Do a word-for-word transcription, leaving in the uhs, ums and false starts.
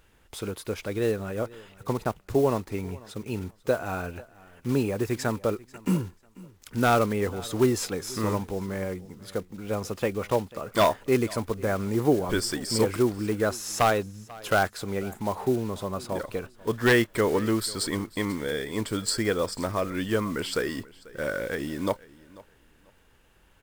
absolut största grejerna. Jag, jag kommer knappt på någonting som inte är med. Det är till exempel när de är hos Weasleys mm. så de på med ska rensa trädgårdstomtar. Ja. Det är liksom på den nivån. Precis. Med och roliga sidetracks och mer information och sådana saker. Ja. Och Draco och Lucius in, in, uh, introduceras när Harry gömmer sig uh, i Nock.